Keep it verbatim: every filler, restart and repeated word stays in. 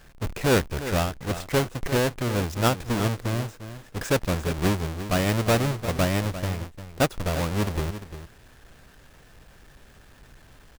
A character trot would stroke the character that is not to be unpleased, except on good reason, by anybody or by anything. That's what I want you to be.